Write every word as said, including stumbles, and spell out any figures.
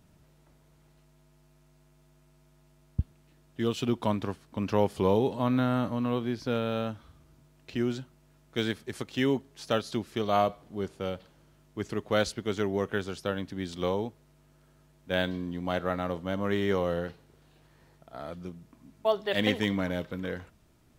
Do you also do control control flow on uh, on all of these uh, queues? Because if if a queue starts to fill up with uh, with requests because your workers are starting to be slow, then you might run out of memory, or uh, the well, anything might happen there.